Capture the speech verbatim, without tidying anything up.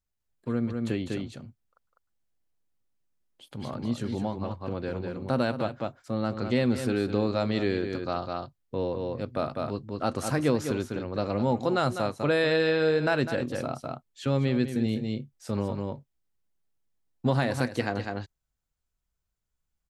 これめっちゃいいじゃん。ちょっとまあにじゅうごまん払ってまでやるんだよ。ただやっぱ、やっぱそのなんかゲームする動画見るとかを、やっぱ、あと作業するっていうのも、だからもうこんなんさ、これ慣れちゃうとさ、賞味別に、その、もはやさっき話した